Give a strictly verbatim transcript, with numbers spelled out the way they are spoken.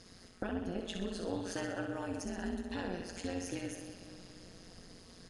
Brundage was also a writer and poet closely associated